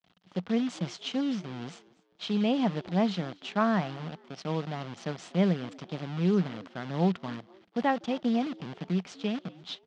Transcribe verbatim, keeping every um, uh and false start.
If the princess chooses, she may have the pleasure of trying if this old man is so silly as to give a new leg for an old one, without taking anything for the exchange.